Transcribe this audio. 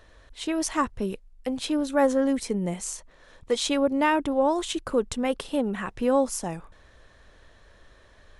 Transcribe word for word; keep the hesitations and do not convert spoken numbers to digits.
She was happy, and she was resolute in this, that she would now do all she could to make him happy also.